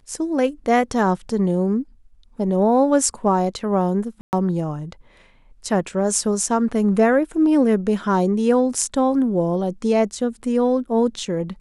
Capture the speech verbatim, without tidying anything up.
So late that afternoon, when all was quiet around the farmyard, Chaitra saw something very familiar behind the old stone wall at the edge of the old orchard.